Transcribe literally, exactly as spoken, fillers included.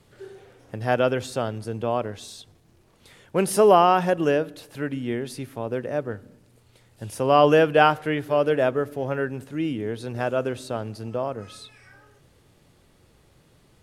and had other sons and daughters. When Salah had lived thirty years, he fathered Eber. And Salah lived after he fathered Eber four hundred three years and had other sons and daughters.